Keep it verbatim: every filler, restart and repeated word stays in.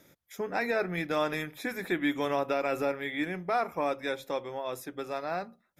چون اگر میدانیم چیزی که بیگناه در نظر میگیریم برخواهد گشت تا به ما آسیب بزنند